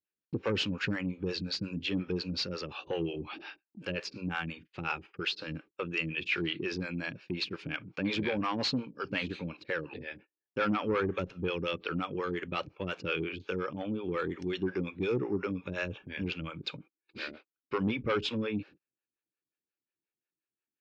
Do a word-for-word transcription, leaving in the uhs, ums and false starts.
the personal training business and the gym business as a whole, that's ninety-five percent of the industry is in that feast or famine. Things are going awesome or things are going terrible. Yeah. They're not worried about the build-up. They're not worried about the plateaus. They're only worried we're either doing good or we're doing bad, yeah. and there's no in-between. Yeah. For me personally,